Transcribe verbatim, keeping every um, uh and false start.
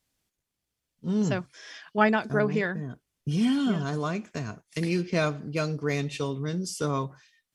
Mm. So why not grow like here? Yeah, yeah, I like that. And you have young grandchildren, so